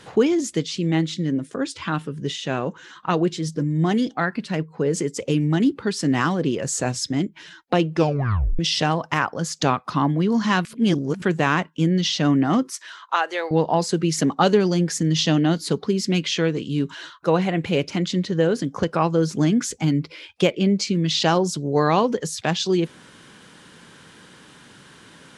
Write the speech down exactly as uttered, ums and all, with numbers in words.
quiz that she mentioned in the first half of the show, uh, which is the Money Archetype Quiz. It's a money personality assessment by going to Michelle Atlas dot com. We will have a link for that in the show notes. Uh, there will also be some other links in the show notes. So please make sure that you go ahead and pay attention to those and click all those links and get into Michelle's world, especially if